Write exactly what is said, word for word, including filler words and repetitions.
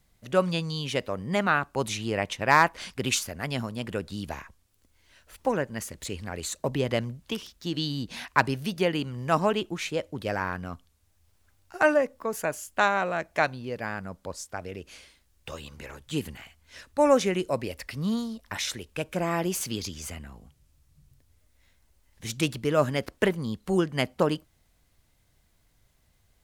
v domnění, že to nemá podžírač rád, když se na něho někdo dívá. V poledne se přihnali s obědem dychtiví, aby viděli, mnoholi už je uděláno. Ale kosa stála, kam ji ráno postavili. To jim bylo divné. Položili oběd k ní a šli ke králi s vyřízenou. Vždyť bylo hned první půl dne tolik